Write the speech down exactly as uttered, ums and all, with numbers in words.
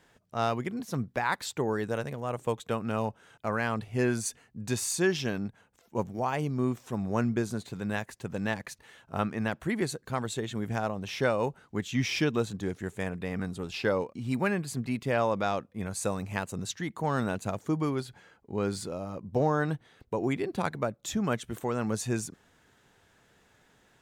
Uh, we get into some backstory that I think a lot of folks don't know around his decision of why he moved from one business to the next to the next. Um, in that previous conversation we've had on the show, which you should listen to if you're a fan of Damon's or the show, he went into some detail about, you know, selling hats on the street corner, and that's how FUBU was was uh, born. But what we didn't talk about too much before then was his